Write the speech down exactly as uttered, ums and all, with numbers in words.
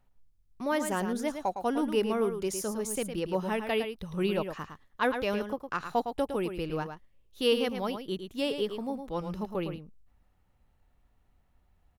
মই জানো যে সকলো গে'মৰ উদ্দেশ্য হৈছে ব্যৱহাৰকাৰীক ধৰি ৰখা আৰু তেওঁলোকক আসক্ত কৰি পেলোৱা, সেয়েহে মই এতিয়াই এইসমূহ বন্ধ কৰিম।